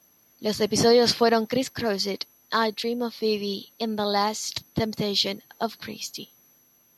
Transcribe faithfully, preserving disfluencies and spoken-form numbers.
Los episodios fueron "Criss Crossed", "I Dream of Phoebe" y "The Last Temptation of Christy".